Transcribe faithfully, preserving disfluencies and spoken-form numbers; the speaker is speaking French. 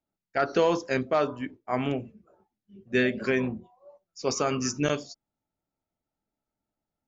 quatorze impasse du Hameau des Greniers, soixante-dix-neuf